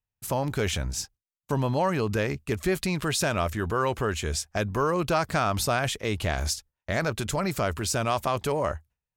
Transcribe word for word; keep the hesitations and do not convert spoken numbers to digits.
foam cushions. For Memorial Day, get fifteen percent off your Burrow purchase at burrow dot com slash A C A S T and up to twenty-five percent off outdoor.